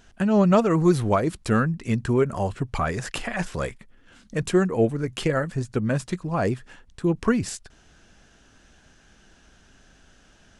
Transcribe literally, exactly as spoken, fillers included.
I know another whose wife turned into an ultra-pious Catholic and turned over the care of his domestic life to a priest.